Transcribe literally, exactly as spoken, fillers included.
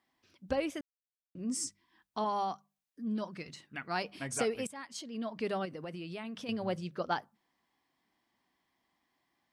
Both of things are not good, no, right? Exactly. So it's actually not good either, whether you're yanking or whether you've got that